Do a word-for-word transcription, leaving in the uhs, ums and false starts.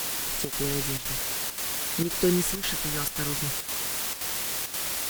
теплой одежды. Никто не слышит ее осторожных